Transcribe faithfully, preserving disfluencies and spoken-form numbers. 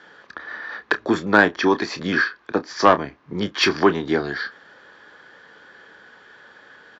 Так узнай, чего ты сидишь, этот самый, ничего не делаешь.